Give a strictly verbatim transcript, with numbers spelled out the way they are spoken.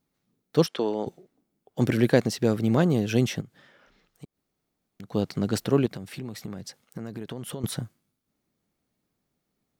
То, что он привлекает на себя внимание женщин, куда-то на гастроли, там, в фильмах снимается. Она говорит, он солнце.